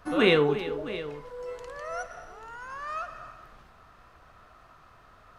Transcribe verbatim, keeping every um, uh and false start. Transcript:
Will.